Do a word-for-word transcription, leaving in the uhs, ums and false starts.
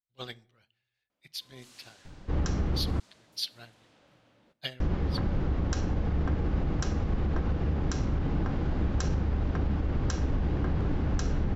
Wellingborough, its main town, some of its surrounding areas.